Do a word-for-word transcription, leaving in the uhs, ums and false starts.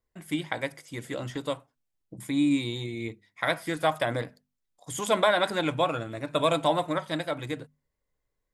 في حاجات كتير، في انشطه وفي حاجات كتير تعرف تعملها، خصوصا بقى الاماكن اللي في بره، لانك انت بره انت عمرك ما رحت هناك قبل كده.